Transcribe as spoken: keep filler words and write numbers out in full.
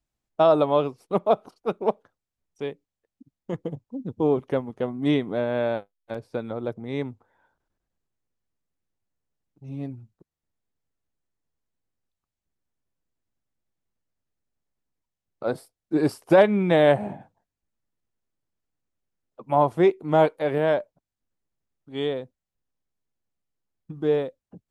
اه لا مؤاخذة لا مؤاخذة لا مؤاخذة. قول كم كم ميم آه استنى اقول لك ميم. مين؟ است- استنى. ما هو في ما غاء غاء ب